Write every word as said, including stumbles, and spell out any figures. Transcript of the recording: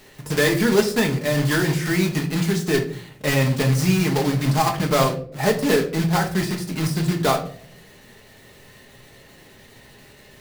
Today, if you're listening and you're intrigued and interested in Gen Z and what we've been talking about, head to impact three sixty institute dot